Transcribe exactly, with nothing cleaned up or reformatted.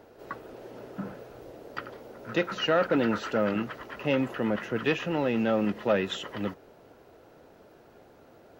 Dick's sharpening stone came from a traditionally known place on the